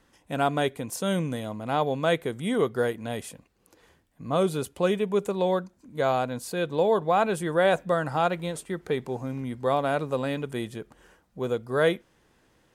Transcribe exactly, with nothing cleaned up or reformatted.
and I may consume them, and I will make of you a great nation. And Moses pleaded with the Lord God and said, Lord, why does your wrath burn hot against your people, whom you brought out of the land of Egypt with a great